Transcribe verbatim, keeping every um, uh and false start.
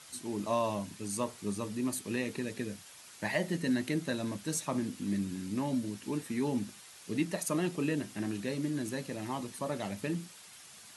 مسؤول، اه بالظبط بالظبط، دي مسؤوليه كده كده. فحته انك انت لما بتصحى من من النوم وتقول في يوم، ودي بتحصل لنا كلنا، انا مش جاي مني اذاكر، انا هقعد اتفرج على فيلم.